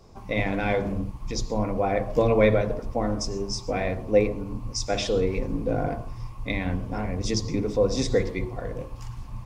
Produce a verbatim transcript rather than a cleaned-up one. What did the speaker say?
and I'm just blown away, blown away by the performances, by Leighton especially, and uh, and I don't know, it's just beautiful. It's just great to be a part of it.